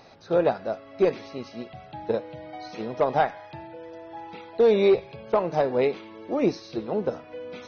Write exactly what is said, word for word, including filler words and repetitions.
车辆的电子信息的使用状态。对于状态为未使用的